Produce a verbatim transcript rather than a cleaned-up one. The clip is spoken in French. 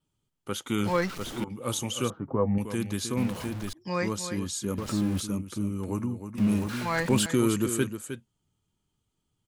Parce que, Oui. parce que ascenseur, c'est quoi? Monter, descendre. Tu Oui. vois, c'est c'est un peu, c'est un peu relou. Mais je Ouais. pense que le fait